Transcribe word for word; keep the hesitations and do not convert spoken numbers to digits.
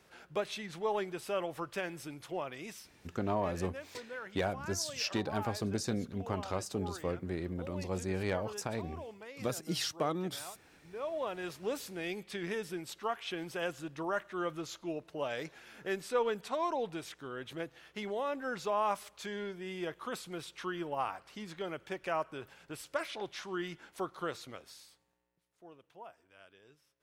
Genau, also ja, das steht einfach so ein bisschen im Kontrast und das wollten wir eben mit unserer Serie auch zeigen. Was ich spannend No one is listening to his instructions as the director of the school play. And so in total discouragement, he wanders off to the uh, Christmas tree lot. He's going to pick out the, the special tree for Christmas. For the play, that is.